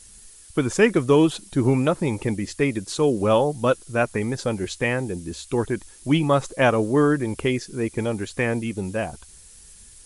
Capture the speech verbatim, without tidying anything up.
For the sake of those to whom nothing can be stated so well but that they misunderstand and distort it, we must add a word in case they can understand even that.